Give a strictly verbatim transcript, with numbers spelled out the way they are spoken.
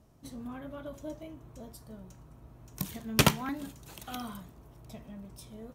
Some water bottle flipping. Let's go. Tip number one. Uh, tip number two.